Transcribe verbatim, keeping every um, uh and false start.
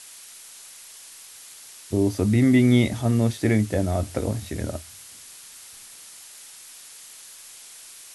そうそう、ビンビンに反応してるみたいなのあったかもしれない。